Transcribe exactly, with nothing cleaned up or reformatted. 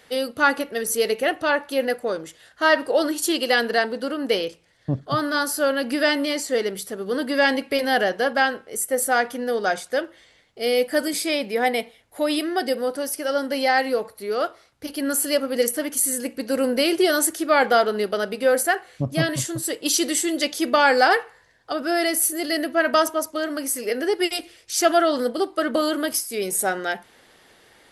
e, park etmemesi gereken park yerine koymuş. Halbuki onu hiç ilgilendiren bir durum değil. Ondan sonra güvenliğe söylemiş tabii bunu. Güvenlik beni aradı. Ben site sakinine ulaştım. E, kadın şey diyor, hani koyayım mı diyor, motosiklet alanında yer yok diyor. Peki nasıl yapabiliriz? Tabii ki sizlik bir durum değil diyor. Nasıl kibar davranıyor bana bir görsen. Yani şunu söyle, işi düşünce kibarlar. Ama böyle sinirlenip hani bas bas bağırmak istediklerinde de bir şamar olanı bulup böyle bağırmak istiyor insanlar.